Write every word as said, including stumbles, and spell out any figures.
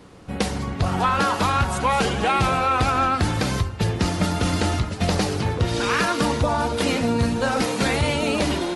While our hearts were young, I'm walking in the rain.